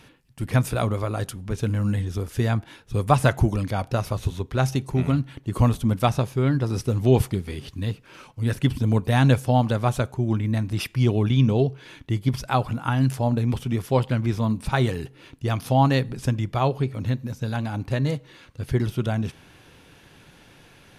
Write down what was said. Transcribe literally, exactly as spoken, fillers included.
du kennst vielleicht, oder vielleicht, du bist ja noch nicht so firm, so Wasserkugeln gab das, was so, so Plastikkugeln, mhm. die konntest du mit Wasser füllen, das ist dann Wurfgewicht, nicht? Und jetzt gibt es eine moderne Form der Wasserkugel, die nennt sich Spirulino, die gibt es auch in allen Formen, die musst du dir vorstellen wie so ein Pfeil. Die haben vorne, sind die bauchig und hinten ist eine lange Antenne, da füllst du deine